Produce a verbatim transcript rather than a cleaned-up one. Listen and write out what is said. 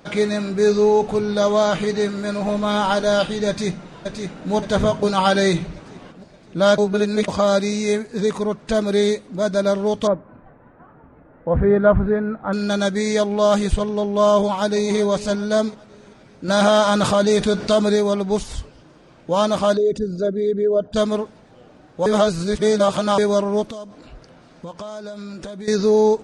لكن انبذوا كل واحد منهما على حدته متفق عليه. لا قبل البخاري ذكر التمر بدل الرطب. وفي لفظ أن نبي الله صلى الله عليه وسلم نهى عن خليط التمر والبصر وعن خليط الزبيب والتمر ويهزئ الأخناب والرطب وقال انتبذوا